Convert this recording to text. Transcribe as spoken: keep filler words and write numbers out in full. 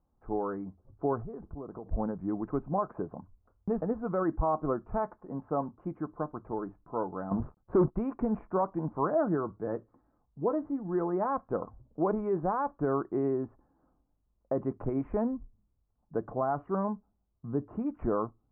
for his political point of view, which was Marxism. This, and this is a very popular text in some teacher preparatory programs. So deconstructing Freire here a bit, what is he really after? What he is after is education, the classroom, the teacher,